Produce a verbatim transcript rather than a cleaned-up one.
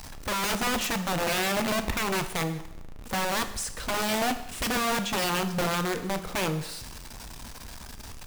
The muzzle should be loud and powerful. The lips clean, fitting the jaws moderately close.